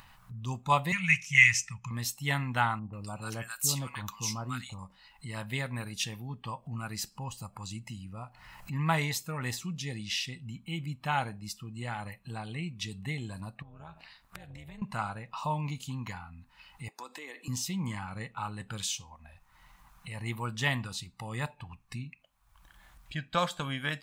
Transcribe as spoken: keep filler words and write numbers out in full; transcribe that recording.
Dopo averle chiesto come stia andando la relazione con suo marito e averne ricevuto una risposta positiva, il maestro le suggerisce di evitare di studiare la legge della natura per diventare Hongyi Kingan e poter insegnare alle persone. E rivolgendosi poi a tutti: piuttosto vivete